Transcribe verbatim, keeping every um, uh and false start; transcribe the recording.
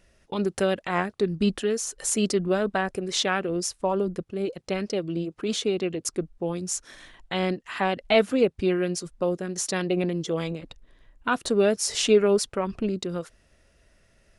On the third act, and Beatrice, seated well back in the shadows, followed the play attentively, appreciated its good points, and had every appearance of both understanding and enjoying it. Afterwards, she rose promptly to her